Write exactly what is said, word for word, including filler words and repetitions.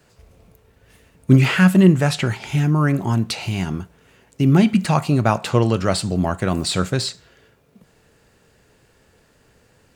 When you have an investor hammering on T A M, they might be talking about total addressable market on the surface,